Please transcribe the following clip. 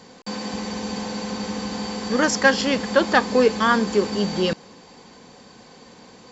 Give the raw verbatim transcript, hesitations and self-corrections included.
Ну расскажи, кто такой ангел и демон?